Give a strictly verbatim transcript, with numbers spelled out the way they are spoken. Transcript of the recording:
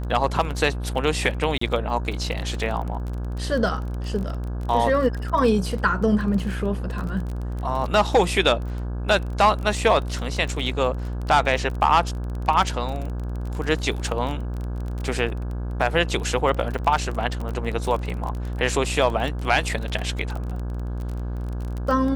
然后他们再从中选中一个，然后给钱，是这样吗？是的，是的，就是用你的创意去打动他们，去说服他们。哦，那后续的，那当那需要呈现出一个大概是八八成或者九成，就是百分之九十或者百分之八十完成的这么一个作品吗？还是说需要完完全的展示给他们？当